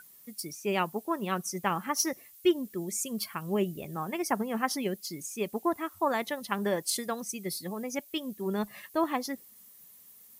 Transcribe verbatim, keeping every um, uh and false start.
是止泻药，不过你要知道它是病毒性肠胃炎哦。那个小朋友他是有止泻，不过他后来正常的吃东西的时候，那些病毒呢都还是